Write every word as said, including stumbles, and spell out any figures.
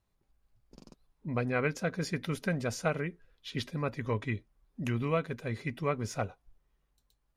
Baina beltzak ez zituzten jazarri sistematikoki, juduak eta ijitoak bezala.